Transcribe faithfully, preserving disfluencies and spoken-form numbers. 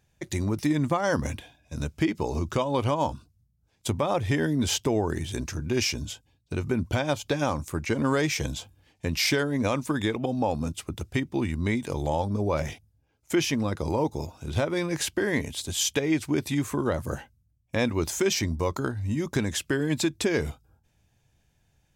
connecting with the environment and the people who call it home. It's about hearing the stories and traditions that have been passed down for generations and sharing unforgettable moments with the people you meet along the way. Fishing like a local is having an experience that stays with you forever. And with Fishing Booker, you can experience it too.